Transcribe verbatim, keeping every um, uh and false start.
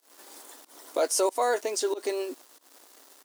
But so far, things are looking